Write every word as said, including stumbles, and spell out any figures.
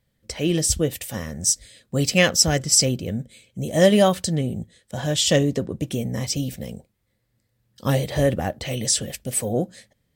Taylor Swift fans waiting outside the stadium in the early afternoon for her show that would begin that evening. I had heard about Taylor Swift before,